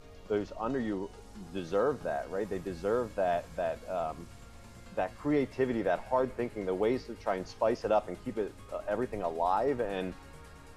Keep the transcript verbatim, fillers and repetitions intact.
those under you deserve that, right? They deserve that that um, that creativity, that hard thinking, the ways to try and spice it up and keep it uh, everything alive. And